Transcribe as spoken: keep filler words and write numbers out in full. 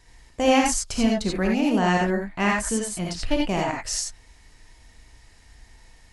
They asked him to bring a ladder, axes, and pickaxe.